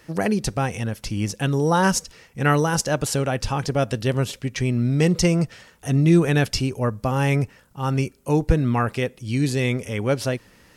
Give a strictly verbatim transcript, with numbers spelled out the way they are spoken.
ready to buy N F Ts. And last, in our last episode, I talked about the difference between minting a new N F T or buying on the open market using a website.